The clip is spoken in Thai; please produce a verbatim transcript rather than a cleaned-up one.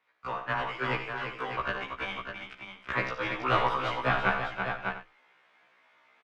ก่อนหน้านี้ก็ยังยังตัวปกติดีใครจะไปรู้เราว่าเขาคิดแบบนั้น